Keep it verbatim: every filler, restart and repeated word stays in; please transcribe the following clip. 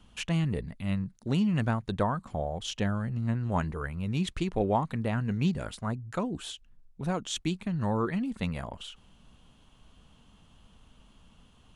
standing and leaning about the dark hall, staring and wondering, and these people walking down to meet us like ghosts, without speaking or anything else.